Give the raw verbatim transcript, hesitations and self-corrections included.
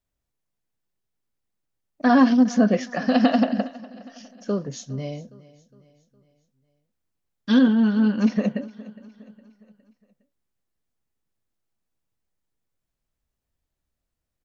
ああ、そうですか。そうですね。うんうんうん。